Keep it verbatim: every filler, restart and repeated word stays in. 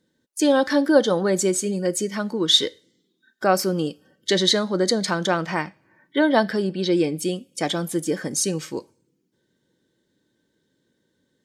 进而看各种慰藉心灵的鸡汤故事，告诉你这是生活的正常状态，仍然可以闭着眼睛假装自己很幸福。